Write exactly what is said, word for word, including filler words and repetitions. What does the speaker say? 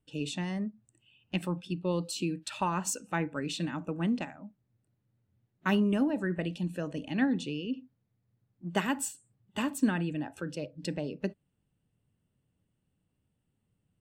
vacation and for people to toss vibration out the window. I know everybody can feel the energy. That's that's not even up for de- debate. But